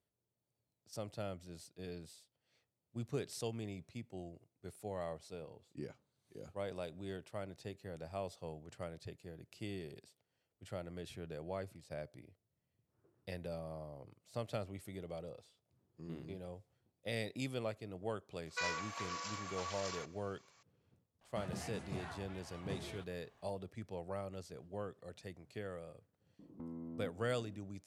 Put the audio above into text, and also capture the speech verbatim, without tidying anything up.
sometimes is is we put so many people before ourselves. Yeah, yeah. Right? Like we're trying to take care of the household. We're trying to take care of the kids. We're trying to make sure that wifey's happy. And um, sometimes we forget about us, mm-hmm. you know? And even like in the workplace, like we can we can go hard at work trying to set the agendas and make sure that all the people around us at work are taken care of. But rarely do we